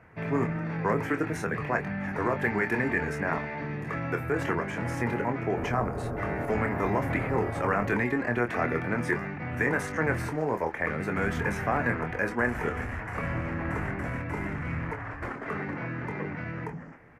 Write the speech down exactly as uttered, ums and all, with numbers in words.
Plume broke through the Pacific Plate, erupting where Dunedin is now. The first eruption centered on Port Chalmers, forming the lofty hills around Dunedin and Otago Peninsula. Then a string of smaller volcanoes emerged as far inland as Ranfurly.